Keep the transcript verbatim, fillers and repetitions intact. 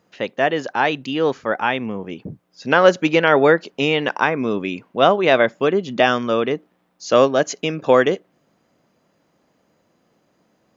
Perfect. That is ideal for iMovie. So now let's begin our work in iMovie. Well, we have our footage downloaded, so let's import it.